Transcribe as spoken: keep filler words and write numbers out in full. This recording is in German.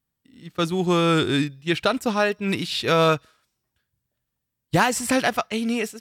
ich versuche, äh, dir standzuhalten. Ich, äh, ja, es ist halt einfach, ey, nee, es ist